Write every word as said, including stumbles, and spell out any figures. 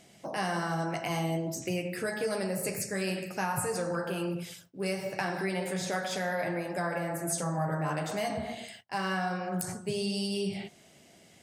Um, and the curriculum in the sixth grade classes are working with um, green infrastructure and rain gardens and stormwater management. Um, the